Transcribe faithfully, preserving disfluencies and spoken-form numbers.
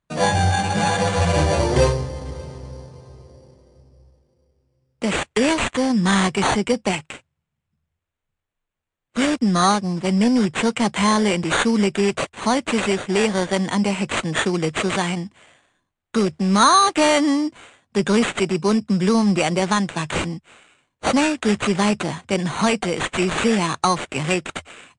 Das erste magische Gebäck. Jeden Morgen, wenn Mini Zuckerperle in die Schule geht, freut sie sich, Lehrerin an der Hexenschule zu sein. »Guten Morgen«, begrüßt sie die bunten Blumen, die an der Wand wachsen. Schnell geht sie weiter, denn heute ist sie sehr aufgeregt.